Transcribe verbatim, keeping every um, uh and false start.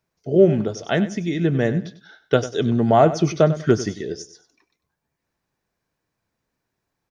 Brom das einzige Element, das im Normalzustand flüssig ist.